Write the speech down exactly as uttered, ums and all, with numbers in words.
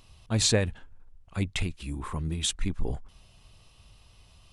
I said, I'd take you from these people.